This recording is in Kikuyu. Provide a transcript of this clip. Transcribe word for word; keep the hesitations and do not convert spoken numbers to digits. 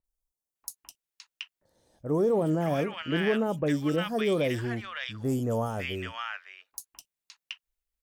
Rũũĩ rwa Nile nĩruo namba igĩrĩ harĩ ũraihu thĩinĩ wa thĩ.